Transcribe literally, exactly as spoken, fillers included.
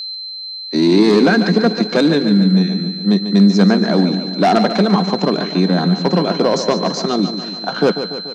إيه لا انت كده بتتكلم من, من من زمان قوي. لا انا بتكلم عن الفتره الاخيره، يعني الفتره الاخيره اصلا ارسنال اخر